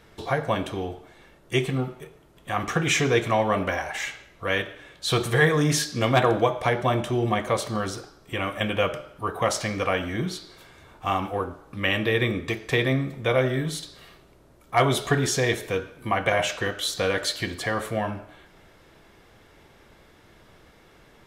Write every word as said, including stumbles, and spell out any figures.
pipeline tool, it can, I'm pretty sure they can all run bash, right? So at the very least, no matter what pipeline tool my customers, you know, ended up requesting that I use, um, or mandating, dictating that I used, I was pretty safe that my bash scripts that executed Terraform